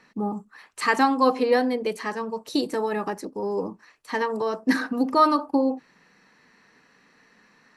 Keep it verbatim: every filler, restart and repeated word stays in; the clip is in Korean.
뭐 자전거 빌렸는데 자전거 키 잊어버려가지고 자전거 묶어놓고